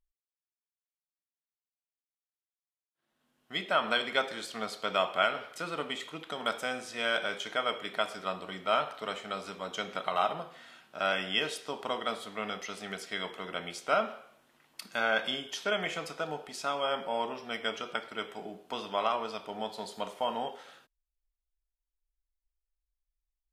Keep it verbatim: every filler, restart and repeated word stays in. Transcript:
Witam, Dawid Gatyś ze strony speda kropka p l. Chcę zrobić krótką recenzję ciekawej aplikacji dla Androida, która się nazywa Gentle Alarm. Jest to program zrobiony przez niemieckiego programistę. I cztery miesiące temu pisałem o różnych gadżetach, które po pozwalały za pomocą smartfonu